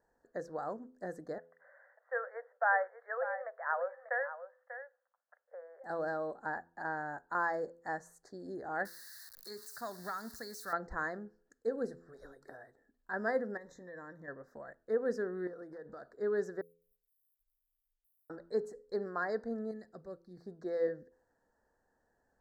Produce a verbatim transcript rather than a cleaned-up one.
as well as a gift. So it's by Jillian McAllister, L L I S T E R. It's called Wrong Place, Wrong Time. It was really good. I might have mentioned it on here before. It was a really good book. It was a very, um, it's, in my opinion, a book you could give